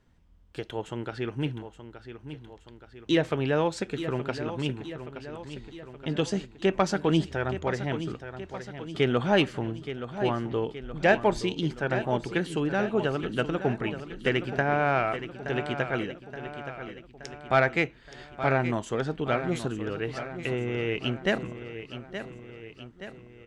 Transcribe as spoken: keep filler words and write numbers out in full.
que todos son casi los mismos, son casi los mismos, son casi los mismos. Y la familia doce, que fueron casi los mismos. Entonces, ¿qué pasa con Instagram, por ejemplo? Que en los iPhone, cuando ya de por sí Instagram, cuando tú quieres subir algo, ya te lo, ya te lo comprime, te le quita, te le quita calidad. ¿Para qué? Para no sobresaturar los servidores eh, internos.